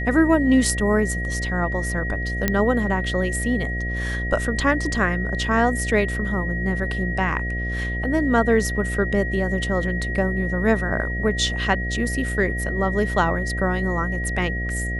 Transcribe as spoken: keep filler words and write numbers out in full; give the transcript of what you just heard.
Everyone knew stories of this terrible serpent, though no one had actually seen it. But from time to time, a child strayed from home and never came back. And then mothers would forbid the other children to go near the river, which had juicy fruits and lovely flowers growing along its banks.